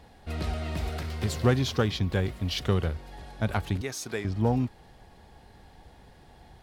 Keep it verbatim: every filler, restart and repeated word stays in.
It's registration day in Škoda, and after yesterday's long